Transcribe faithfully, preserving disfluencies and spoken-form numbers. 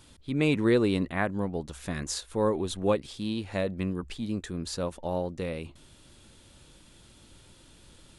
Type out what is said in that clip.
He made really an admirable defense, for it was what he had been repeating to himself all day.